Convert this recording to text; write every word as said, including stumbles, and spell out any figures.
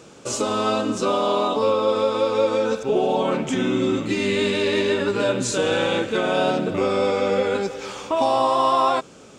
Sons of earth, born to give them second birth.